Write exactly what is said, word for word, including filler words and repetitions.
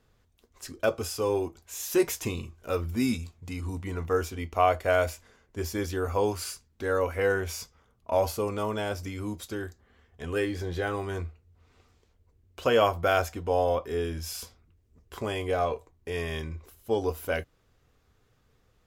to episode sixteen of the D-Hoop University podcast. This is your host, Daryl Harris, also known as the Hoopster. And ladies and gentlemen, playoff basketball is playing out in full effect.